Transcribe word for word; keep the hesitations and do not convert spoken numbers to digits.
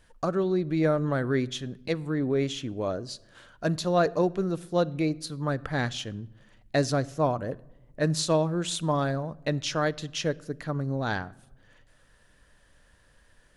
utterly beyond my reach in every way she was, until I opened the floodgates of my passion, as I thought it, and saw her smile and tried to check the coming laugh.